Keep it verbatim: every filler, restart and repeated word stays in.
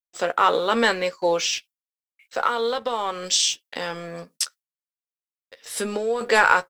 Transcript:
för alla människors, för alla barns um, förmåga att